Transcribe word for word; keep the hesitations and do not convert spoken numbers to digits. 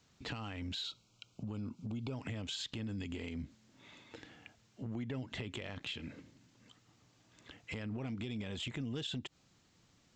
times when we don't have skin in the game, we don't take action. And what I'm getting at is you can listen to